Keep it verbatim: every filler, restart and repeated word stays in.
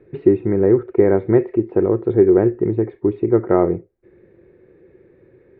bussis, mille juht keeras Metskitsale otsasõidu vältimiseks bussiga kraavi.